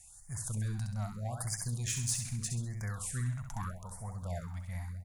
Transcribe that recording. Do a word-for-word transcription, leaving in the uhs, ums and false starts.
If the men did not want his conditions, he continued, they were free to depart before the battle began.